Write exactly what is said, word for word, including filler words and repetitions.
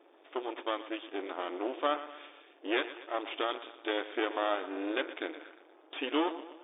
fünfundzwanzig in Hannover. Jetzt am Stand der Firma Lemken. Thilo?